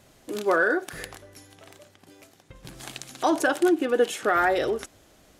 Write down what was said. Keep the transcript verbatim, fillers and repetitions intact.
work. I'll definitely give it a try. It looks